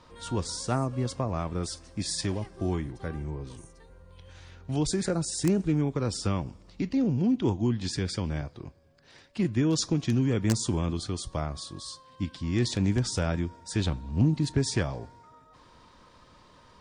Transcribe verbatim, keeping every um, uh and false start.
suas sábias palavras e seu apoio carinhoso. Você será sempre em meu coração e tenho muito orgulho de ser seu neto. Que Deus continue abençoando os seus passos e que este aniversário seja muito especial.